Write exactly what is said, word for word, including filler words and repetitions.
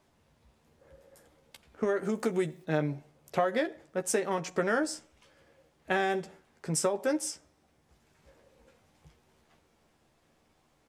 Who, are, who could we um, target? Let's say entrepreneurs and consultants.